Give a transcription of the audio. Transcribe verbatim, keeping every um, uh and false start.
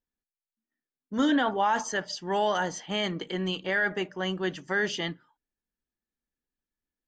Muna Wassef's role as Hind in the Arabic language version